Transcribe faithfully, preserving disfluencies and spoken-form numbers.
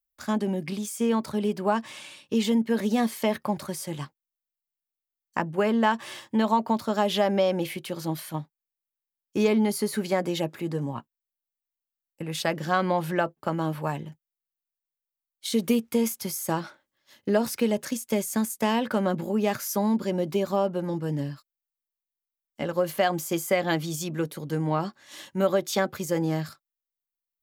en train de me glisser entre les doigts et je ne peux rien faire contre cela. Abuela ne rencontrera jamais mes futurs enfants et elle ne se souvient déjà plus de moi. Le chagrin m'enveloppe comme un voile. Je déteste ça, lorsque la tristesse s'installe comme un brouillard sombre et me dérobe mon bonheur. Elle referme ses serres invisibles autour de moi, me retient prisonnière.